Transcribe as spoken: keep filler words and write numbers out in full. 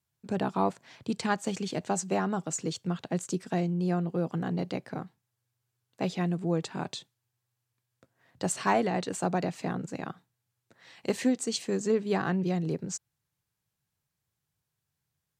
darauf, die tatsächlich etwas wärmeres Licht macht als die grellen Neonröhren an der Decke. Welch eine Wohltat. Das Highlight ist aber der Fernseher. Er fühlt sich für Sylvia an wie ein Lebens.